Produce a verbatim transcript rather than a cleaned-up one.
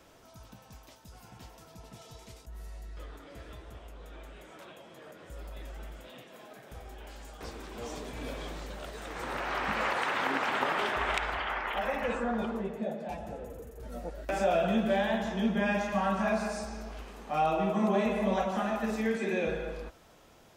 I think this run was pretty spectacular. It's a new badge, new badge contests. Uh, we went away from electronic this year to the